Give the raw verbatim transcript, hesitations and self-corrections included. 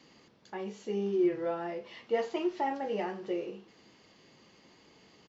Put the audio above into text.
I see right they're same family aren't they